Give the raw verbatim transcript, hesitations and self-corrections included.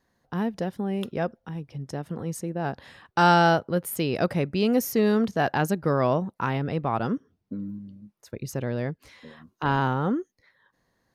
I've definitely, yep, I can definitely see that. Uh, let's see. Okay, being assumed that as a girl, I am a bottom. Mm. That's what you said earlier. Yeah. Um,